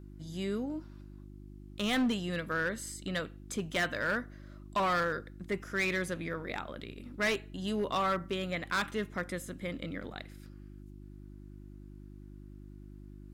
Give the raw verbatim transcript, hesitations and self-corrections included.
you and the universe, you know, together are the creators of your reality, right? You are being an active participant in your life.